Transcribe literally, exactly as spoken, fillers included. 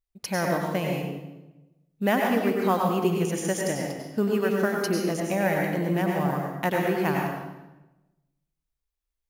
terrible thing. Matthew recalled meeting his assistant, whom he referred to as Aaron in the memoir, at a rehab.